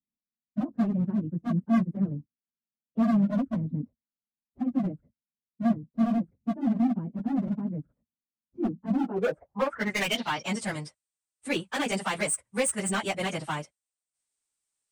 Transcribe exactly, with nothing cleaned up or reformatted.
Don't create anxiety for students unnecessarily. Areas of risk management. Types of risk. one. Total risk. Determine identified and unidentified risks. two. Identified risk. Risk that has been identified and determined. three. Unidentified risk. Risk that has not yet been identified.